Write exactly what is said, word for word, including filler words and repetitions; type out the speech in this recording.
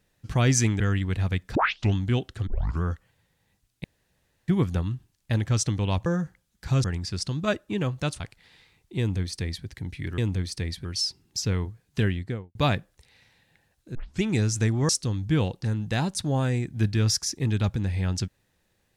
Surprising there you would have a custom-built computer, two of them, and a custom-built operating system. But, you know, that's like in those days with computers, in those days with, so there you go. But the thing is, they were custom-built, and that's why the disks ended up in the hands of